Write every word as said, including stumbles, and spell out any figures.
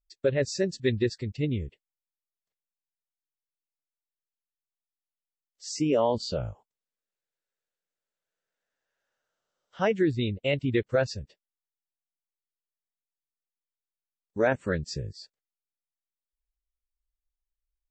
but has since been discontinued. See also: hydrazine, antidepressant. References